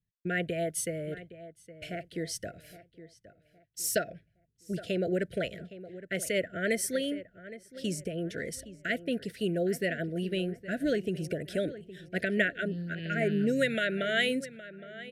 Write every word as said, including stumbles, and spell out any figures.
My dad said, My dad said pack your stuff. Pack your stuff. So we came up with a plan. I said, honestly, he's dangerous. I think if he knows that I'm leaving, I really think he's going to kill me. Like, I'm not, I'm, I, I knew in my mind